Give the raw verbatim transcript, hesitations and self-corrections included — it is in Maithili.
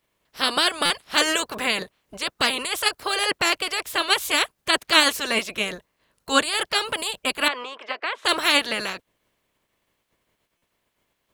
हमर मन हल्लुक भेल जे पहिनेसँ खोलल पैकेजक समस्या तत्काल सुलझि गेल। कोरियर कंपनी एकरा नीक जकाँ सम्हारि लेलक।